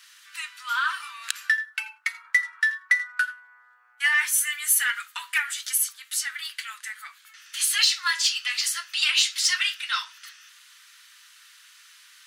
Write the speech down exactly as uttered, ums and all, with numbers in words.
bláho. Děláš si ze mě srandu, okamžitě si mě převlíknout, jako... Ty seš mladší, takže se běž převlíknout.